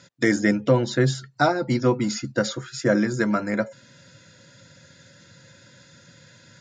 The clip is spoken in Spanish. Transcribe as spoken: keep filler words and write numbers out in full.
Desde entonces, ha habido visitas oficiales de manera